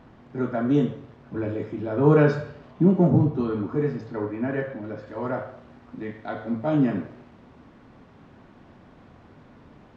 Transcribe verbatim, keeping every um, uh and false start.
pero también con las legisladoras y un conjunto de mujeres extraordinarias como las que ahora le acompañan